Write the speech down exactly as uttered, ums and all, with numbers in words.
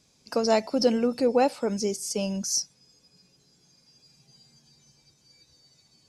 Because I couldn't look away from these things.